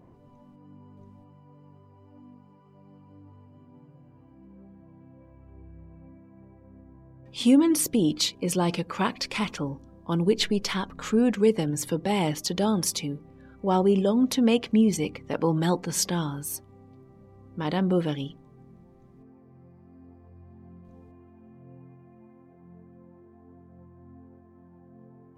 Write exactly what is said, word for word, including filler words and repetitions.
Human speech is like a cracked kettle on which we tap crude rhythms for bears to dance to, while we long to make music that will melt the stars. Madame Bovary.